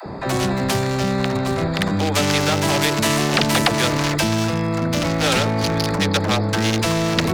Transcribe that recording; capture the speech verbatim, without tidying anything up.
På ovansidan har vi